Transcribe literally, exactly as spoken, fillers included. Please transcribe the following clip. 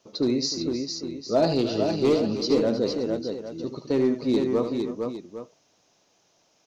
abatuye isi bahejejwe mu cyeragati cyo kutabibwirwa